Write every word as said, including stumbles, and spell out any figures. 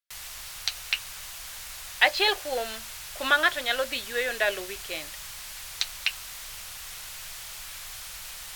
Achiel kuom kuma ng'ato nyalo dhi yueyo ndalo weekend.